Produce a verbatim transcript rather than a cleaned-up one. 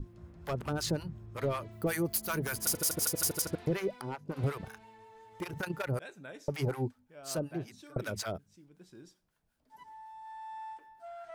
पद्मासन र गयोत्सर्ग धेरै आसनहरूमा तीर्थङ्करहरू सन्निहित गर्दछ।